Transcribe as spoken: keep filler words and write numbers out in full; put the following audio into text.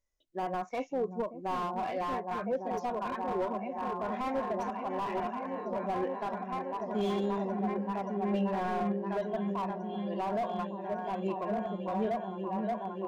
là nó sẽ phụ thuộc vào gọi là tám mươi phần trăm là ăn uống, còn hai mươi phần trăm còn lại là phụ thuộc vào luyện tập. Thì mình là dân văn phòng người lao động mà làm gì có có nhiều động